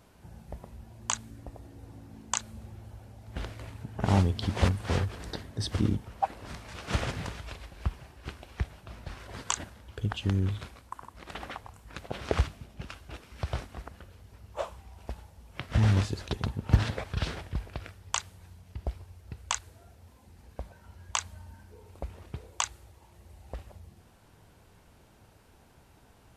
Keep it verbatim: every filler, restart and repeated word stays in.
I want to keep them for the speed. Pictures. And this is getting annoying.